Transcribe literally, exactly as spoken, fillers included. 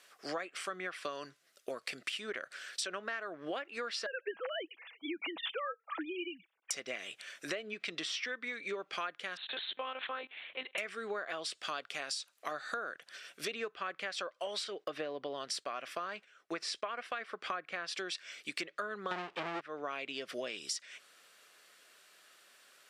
right from your phone or computer. So no matter what your setup is like, you can start creating today. Then you can distribute your podcast to Spotify and everywhere else podcasts are heard. Video podcasts are also available on Spotify. With Spotify for Podcasters, you can earn money in a variety of ways.